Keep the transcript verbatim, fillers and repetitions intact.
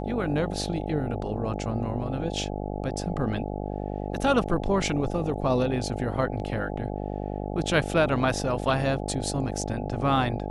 You are nervously irritable, Rodron Normanovich, by temperament. It's out of proportion with other qualities of your heart and character, which I flatter myself I have to some extent divined.